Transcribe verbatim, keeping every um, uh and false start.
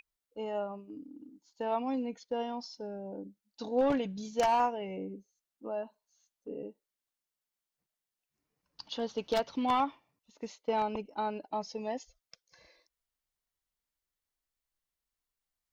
Et euh, c'était vraiment une expérience euh, drôle et bizarre et ouais, c'était. Je suis restée quatre mois parce que c'était un, un, un semestre.